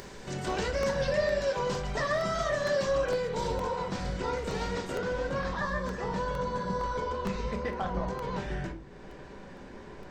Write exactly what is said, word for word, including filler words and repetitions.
あの